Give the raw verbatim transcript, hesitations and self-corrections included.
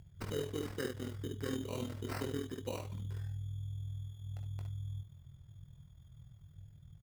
Special preference depends on specific department.